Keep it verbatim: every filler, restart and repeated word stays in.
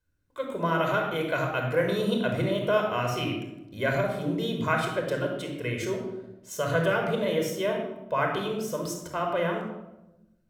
मुक्कुमारः एकः अग्रणीः अभिनेता आसीत् यः हिन्दीभाषिकचलच्चित्रेषु सहजाभिनयस्य पाटीं संस्थापयन्।